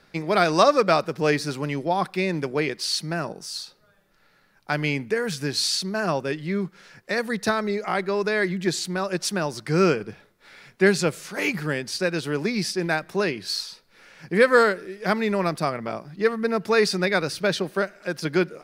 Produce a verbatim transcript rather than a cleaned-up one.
What I love about the place is when you walk in, the way it smells. I mean, there's this smell that you, every time you I go there, you just smell, it smells good. There's a fragrance that is released in that place. Have you ever, how many know what I'm talking about? You ever been to a place and they got a special, fra- it's a good,